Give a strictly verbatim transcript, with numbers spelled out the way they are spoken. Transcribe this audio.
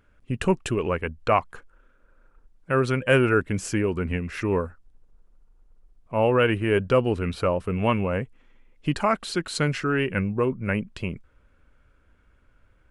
He took to it like a duck. There was an editor concealed in him, sure. Already he had doubled himself in one way. He talked sixth century and wrote nineteenth.